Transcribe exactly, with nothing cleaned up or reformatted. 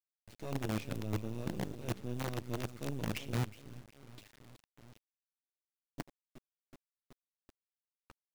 Kaldırmışlar da var. Etmenli hakaret kalmamışlar.